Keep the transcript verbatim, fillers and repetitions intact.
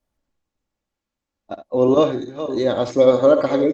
والله يعني اصل هقول لك حاجه.